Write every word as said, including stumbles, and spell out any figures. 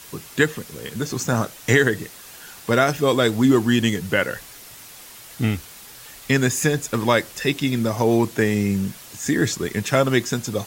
but differently. And this will sound arrogant, but I felt like we were reading it better. Mm. In the sense of like taking the whole thing seriously and trying to make sense of the